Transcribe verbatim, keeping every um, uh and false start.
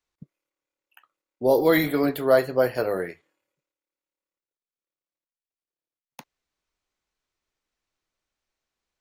What were you going to write about Hillary?